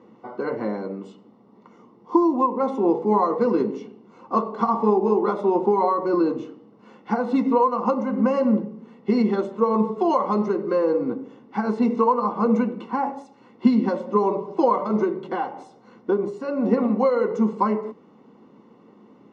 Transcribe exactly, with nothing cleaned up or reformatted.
clap their hands. Who will wrestle for our village? Akafo will wrestle for our village. Has he thrown a hundred men? He has thrown four hundred men. Has he thrown a hundred cats? He has thrown four hundred cats. Then send him word to fight.